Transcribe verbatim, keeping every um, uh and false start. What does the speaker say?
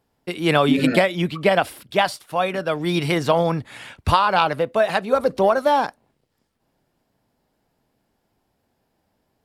You know, you yeah. can get you can get a guest fighter to read his own part out of it. But have you ever thought of that?